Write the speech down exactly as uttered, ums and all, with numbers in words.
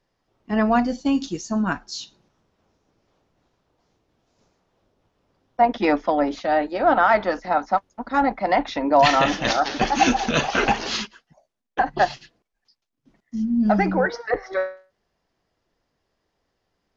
And I want to thank you so much. Thank you, Felicia. You and I just have some kind of connection going on here. I think we're sisters.